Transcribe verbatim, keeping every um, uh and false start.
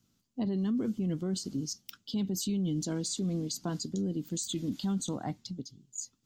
At a number of universities, campus unions are assuming responsibility for student council activities.